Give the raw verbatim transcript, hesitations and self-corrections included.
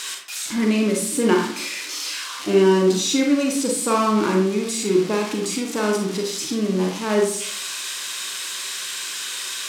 Her name is Sinak, and she released a song on YouTube back in two thousand fifteen that has